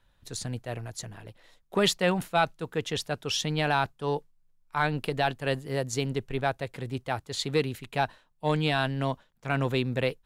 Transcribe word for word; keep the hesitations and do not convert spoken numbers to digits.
sanitario nazionale. Questo è un fatto che ci è stato segnalato anche da altre aziende private accreditate, si verifica ogni anno tra novembre